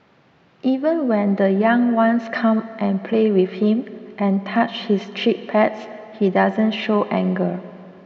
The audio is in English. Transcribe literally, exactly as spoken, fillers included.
Even when the young ones come and play with him and touch his treat pads, he doesn't show anger.